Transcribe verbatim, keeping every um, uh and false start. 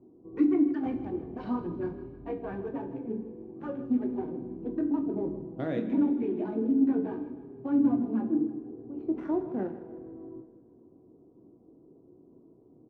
Everything's going to happen. The harbinger. Exile without witness. How does he return? It's impossible. All right. It cannot be. I need to go back. Find out what happened. We should help her.